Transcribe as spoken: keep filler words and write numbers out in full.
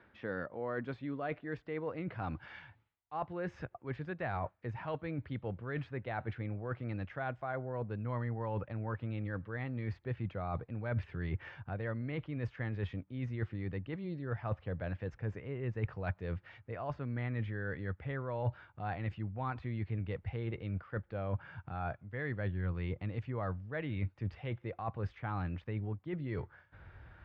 Sure, or just you like your stable income. Opolis, which is a DAO, is helping people bridge the gap between working in the TradFi world, the normie world, and working in your brand new spiffy job in Web three. Uh, they are making this transition easier for you. They give you your healthcare benefits because it is a collective. They also manage your, your payroll, uh, and if you want to, you can get paid in crypto uh, very regularly. And if you are ready to take the Opolis challenge, they will give you